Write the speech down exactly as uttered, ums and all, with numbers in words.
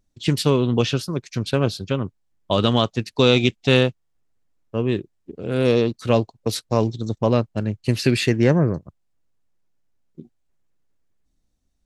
Kimse onun başarısını da küçümsemesin canım. Adam Atletico'ya gitti. Tabii e, Kral Kupası kaldırdı falan. Hani kimse bir şey diyemez ona.